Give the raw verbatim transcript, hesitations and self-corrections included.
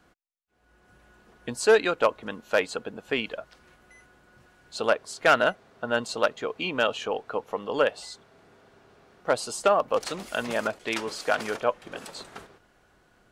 Insert your document face up in the feeder. Select Scanner and then select your email shortcut from the list. Press the Start button and the M F D will scan your document.